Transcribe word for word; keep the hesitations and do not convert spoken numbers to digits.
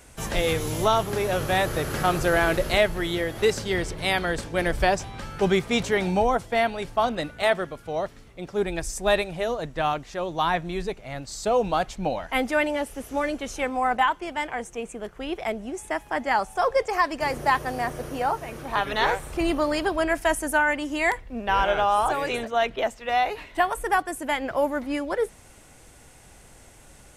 A lovely event that comes around every year. This year's Amherst Winterfest will be featuring more family fun than ever before, including a sledding hill, a dog show, live music, and so much more. And joining us this morning to share more about the event are Stacy LaQueve and Yusef Fadel. So good to have you guys back on Mass Appeal. Thanks for having us. Can you believe it? Winterfest is already here? Not yes. at all. So it seems like yesterday. Tell us about this event, an overview. What is